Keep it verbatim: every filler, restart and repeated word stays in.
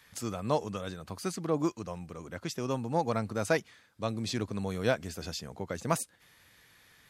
通談のうどらじの特設ブログ、うどんブログ略してうどん部もご覧ください。番組収録の模様やゲスト写真を公開してます。